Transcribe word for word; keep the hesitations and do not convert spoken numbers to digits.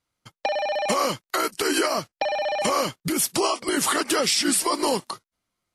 А, это я! А, бесплатный входящий звонок!